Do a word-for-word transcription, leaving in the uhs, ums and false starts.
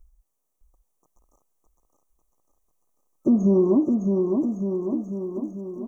Uhum, uhum, uhum, uhum, uhum.